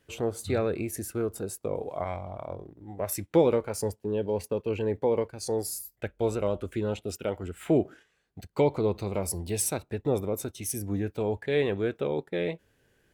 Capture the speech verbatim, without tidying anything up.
ale ísť si svojou cestou a asi pol roka som s tým nebol stotožený, pol roka som tak pozeral na tú finančnú stránku, že fú, koľko do toho vrázne, desať, pätnásť, dvadsať tisíc, bude to OK, nebude to OK?